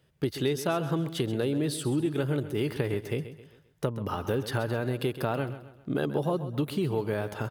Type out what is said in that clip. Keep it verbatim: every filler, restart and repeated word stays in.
पिछले साल हम चेन्नई में सूर्य ग्रहण देख रहे थे तब बादल छा जाने के कारण मैं बहुत दुखी हो गया था।